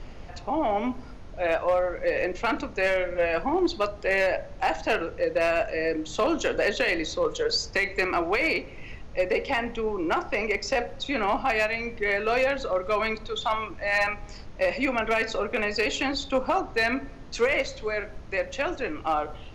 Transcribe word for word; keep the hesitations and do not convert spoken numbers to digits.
at home uh, or uh, in front of their uh, homes, but uh, after the um, soldier, the Israeli soldiers take them away, uh, they can't do nothing except, you know, hiring uh, lawyers or going to some um, uh, human rights organizations to help them trace where their children are.